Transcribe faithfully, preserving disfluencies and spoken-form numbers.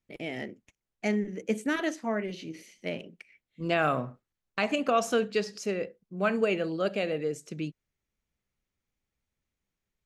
And, and it's not as hard as you think. No, I think also just to, one way to look at it is to be